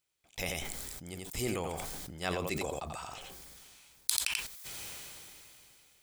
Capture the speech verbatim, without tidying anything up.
te nyithindo nyalo dhi go abal.